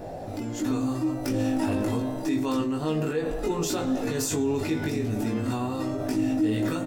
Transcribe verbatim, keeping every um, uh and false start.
Hän otti vanhan reppunsa ja sulki pirtin haan.